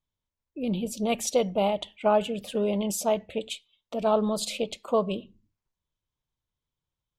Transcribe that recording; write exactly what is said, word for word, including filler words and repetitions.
In his next at-bat, Roger threw an inside pitch that almost hit Kobe.